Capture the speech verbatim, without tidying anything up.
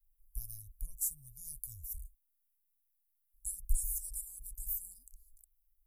para el próximo día quince. ¿El precio de la habitación?